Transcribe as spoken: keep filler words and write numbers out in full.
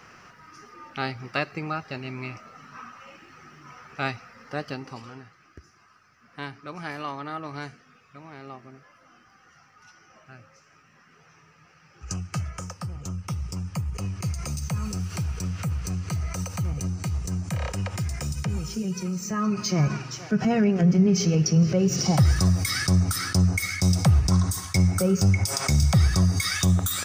Đây, mình test tiếng bass cho anh em nghe. Đây, test cho anh Thùng nữa nè. Ha, đúng hai lò của nó luôn ha. Đúng hai lò của nó. Đây. Initiating sound check. Preparing and initiating bass test. Bass.